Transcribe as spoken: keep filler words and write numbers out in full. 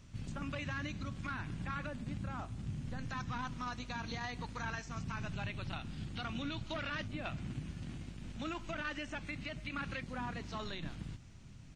संवैधानिक रूपमा कागजभित्र जनताको हातमा अधिकार ल्याएको कुरालाई संस्थागत गरेको छ। तर मुलुकको राज्य मुलुकको राज्य शक्ति त्यति मात्रै कुराहरूले चल्दैन।